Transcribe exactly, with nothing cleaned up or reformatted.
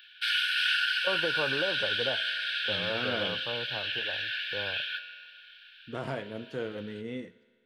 ก็เป็นคนเริ่มก่อนก็ได้แต่ว่าเดี๋ยวเราค่อยถามทีหลังก็ได้นั้นเจอกันนี้